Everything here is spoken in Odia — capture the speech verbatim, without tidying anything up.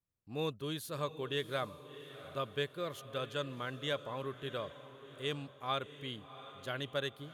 ମୁଁ ଦୁଇ ଶହ କୋଡ଼ିଏ ଗ୍ରାମ ଦ ବେକର୍ସ ଡଜନ ମାଣ୍ଡିଆ ପାଉଁରୁଟିର ଏମ୍ ଆର୍ ପି ଜାଣିପାରେ କି?